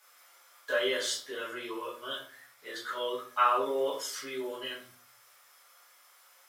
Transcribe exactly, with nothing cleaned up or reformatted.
diester reopener is called allothreonine.